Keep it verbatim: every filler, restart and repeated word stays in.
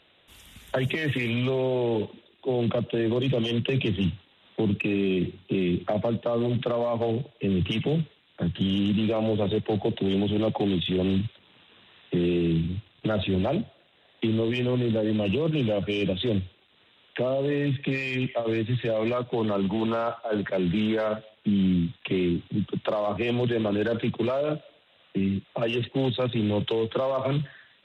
Hay que decirlo con categóricamente que sí, porque eh, ha faltado un trabajo en equipo. Aquí, digamos, hace poco tuvimos una comisión eh, nacional y no vino ni la DIMAYOR ni la federación. Cada vez que a veces se habla con alguna alcaldía y que trabajemos de manera articulada, eh, hay excusas y no todos trabajan.